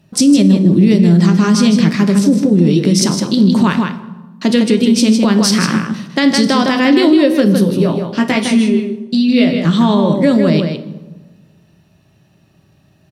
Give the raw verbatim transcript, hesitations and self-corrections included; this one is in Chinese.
今年的五月呢，他发现卡卡的腹部有一个小的硬块，他就决定先观察，但直到大概六月份左右，他带去医院，然后认为